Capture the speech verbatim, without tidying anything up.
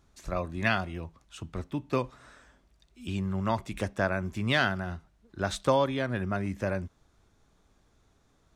straordinario, soprattutto in un'ottica tarantiniana, La storia nelle mani di Tarantino.